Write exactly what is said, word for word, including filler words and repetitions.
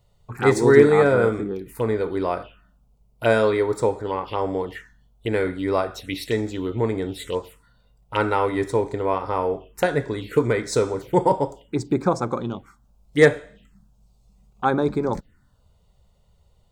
Okay, it's really um, funny that we like earlier we're talking about how much you know you like to be stingy with money and stuff, and now you're talking about how technically you could make so much more. It's because I've got enough. Yeah, I make enough.